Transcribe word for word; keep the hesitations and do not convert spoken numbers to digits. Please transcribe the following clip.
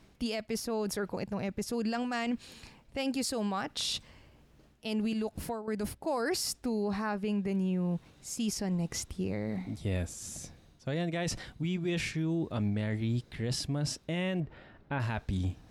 the episodes or kung itong episode lang man. Thank you so much. And we look forward, of course, to having the new season next year. Yes. So ayan guys, we wish you a Merry Christmas and a Happy